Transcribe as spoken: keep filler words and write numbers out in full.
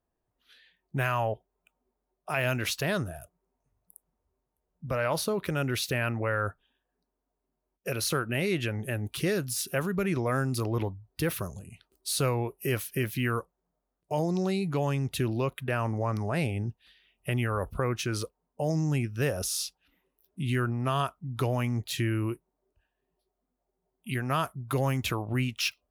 Now, I understand that, but I also can understand where at a certain age and, and kids, everybody learns a little differently. So if, if you're only going to look down one lane and your approach is only this, you're not going to, you're not going to reach